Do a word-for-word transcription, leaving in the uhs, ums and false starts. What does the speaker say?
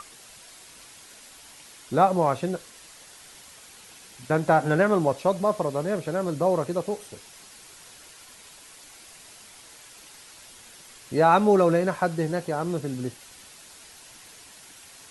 لا ما هو عشان ده انت احنا نعمل ماتشات بقى فردانيه، مش هنعمل دوره كده تقصر. يا عم ولو لقينا حد هناك يا عم في البلاي